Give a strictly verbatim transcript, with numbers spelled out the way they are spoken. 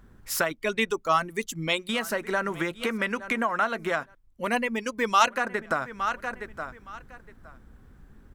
Cycle ਦੀ ਦੁਕਾਨ ਵਿੱਚ ਮਹਿੰਗੀਆਂ ਸਾਈਕਲਾਂ ਨੂੰ ਵੇਖ ਕੇ ਮੈਨੂੰ ਘਿਣਾਉਣਾ ਲੱਗਿਆ। ਉਨ੍ਹਾਂ ਨੇ ਮੈਨੂੰ ਬਿਮਾਰ ਕਰ ਦਿੱਤਾ।